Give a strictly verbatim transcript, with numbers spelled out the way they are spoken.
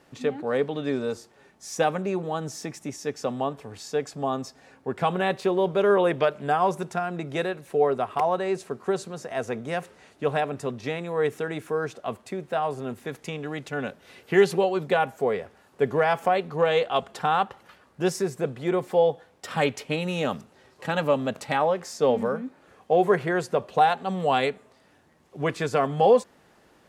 Yeah. We're able to do this. seventy-one sixty-six a month for six months. We're coming at you a little bit early, but now's the time to get it for the holidays, for Christmas as a gift. You'll have until January thirty-first of two thousand fifteen to return it. Here's what we've got for you. The graphite gray up top. This is the beautiful titanium, kind of a metallic silver. Mm-hmm. Over here's the platinum white, which is our most